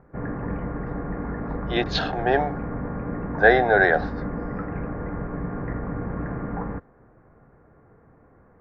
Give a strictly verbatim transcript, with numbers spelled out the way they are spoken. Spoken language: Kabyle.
yettxemmim d ayen riɣ-t.